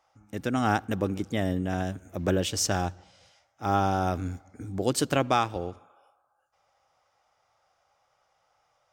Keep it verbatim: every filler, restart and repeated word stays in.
ito na nga, nabanggit niya na abala siya sa, um, bukod sa trabaho,